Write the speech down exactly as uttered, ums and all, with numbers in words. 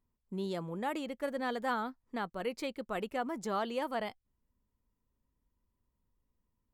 நீ என் முன்னாடி இருக்கறதுனால தான் நான் பரீட்சைக்கு படிக்காம ஜாலியா வரேன்.